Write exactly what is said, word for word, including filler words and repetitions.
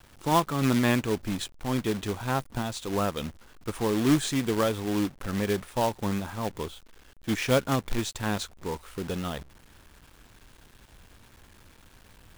Clock on the mantelpiece pointed to half-past eleven before Lucy the Resolute permitted Falkland the Helpless to shut up his task-book for the night.